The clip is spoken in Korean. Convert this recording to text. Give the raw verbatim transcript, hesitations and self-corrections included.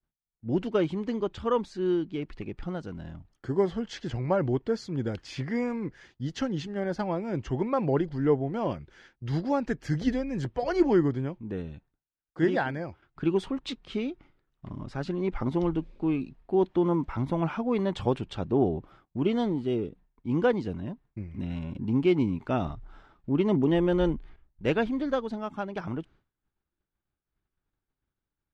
모두가 힘든 것처럼 쓰기에 되게 편하잖아요. 그거 솔직히 정말 못됐습니다. 지금 이천이십 년의 상황은 조금만 머리 굴려보면 누구한테 득이 됐는지 뻔히 보이거든요. 네. 그 얘기 안 해요. 그리고 솔직히 어, 사실은 이 방송을 듣고 있고 또는 방송을 하고 있는 저조차도 우리는 이제 인간이잖아요. 음. 네, 닌겐이니까 우리는 뭐냐면은 내가 힘들다고 생각하는 게 아무래도